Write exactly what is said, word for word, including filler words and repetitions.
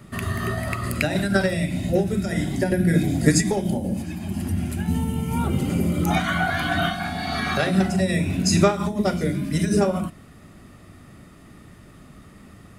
だいななレーン大向至君久慈高校、だいはちレーン千葉光太君水沢。